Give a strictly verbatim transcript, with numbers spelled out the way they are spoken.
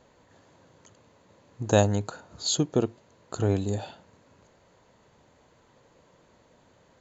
даник супер крылья